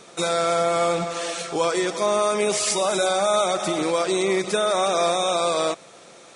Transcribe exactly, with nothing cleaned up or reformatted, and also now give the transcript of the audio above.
وإقام الصلاة وإيتاء